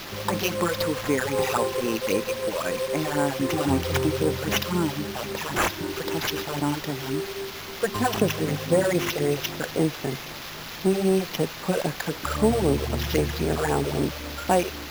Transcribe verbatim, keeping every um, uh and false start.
I gave birth to a very healthy baby boy, and when I took him for the first time, I passed pertussis on to him. Pertussis is very serious for infants. We need to put a cocoon of safety around him by